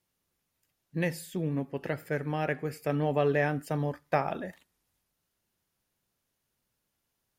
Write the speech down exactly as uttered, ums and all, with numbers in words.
Nessuno potrà fermare questa nuova alleanza mortale.